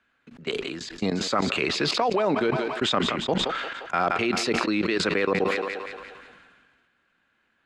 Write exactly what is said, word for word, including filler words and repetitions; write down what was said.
days in some cases. It's all well and good for some people. Uh, paid sick leave is available